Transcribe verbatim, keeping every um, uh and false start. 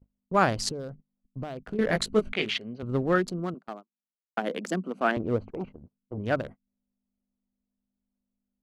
Why, sir, by clear explications of the words in one column, by exemplifying illustrations in the other.